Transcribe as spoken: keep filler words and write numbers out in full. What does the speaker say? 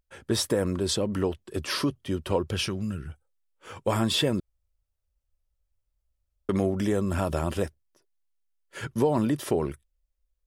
bestämdes av blott ett sjuttiotal personer, och han kände förmodligen hade han rätt. Vanligt folk